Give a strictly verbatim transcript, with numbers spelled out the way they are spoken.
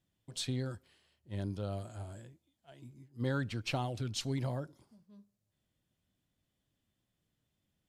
what's here, and uh, uh, I married your childhood sweetheart.